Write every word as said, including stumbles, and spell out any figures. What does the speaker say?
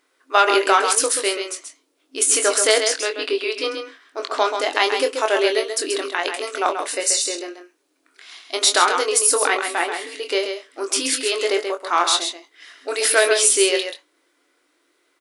war ihr gar nicht so fremd, ist sie doch selbst gläubige Jüdin und konnte einige Parallelen zu ihrem eigenen Glauben feststellen. Entstanden ist so eine feinfühlige und tiefgehende Reportage und ich freue mich sehr,